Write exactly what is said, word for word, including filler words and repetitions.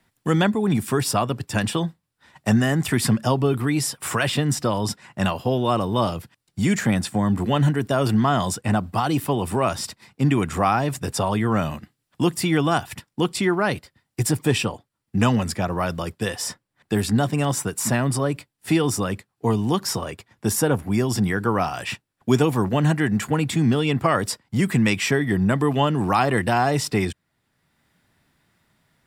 Remember when you first saw the potential? And then through some elbow grease, fresh installs, and a whole lot of love, you transformed one hundred thousand miles and a body full of rust into a drive that's all your own. Look to your left. Look to your right. It's official. No one's got a ride like this. There's nothing else that sounds like, feels like, or looks like the set of wheels in your garage. With over one hundred twenty-two million parts, you can make sure your number one ride or die stays